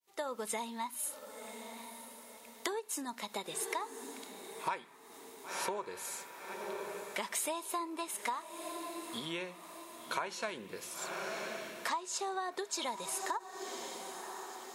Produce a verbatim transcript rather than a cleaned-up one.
とうございます。ドイツの方ですか？はい、そうです。学生さんですか？いいえ、会社員です。会社はどちらですか？